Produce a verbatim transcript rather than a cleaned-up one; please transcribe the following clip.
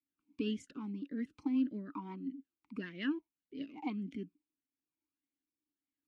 based on the Earth plane or on Gaia, and the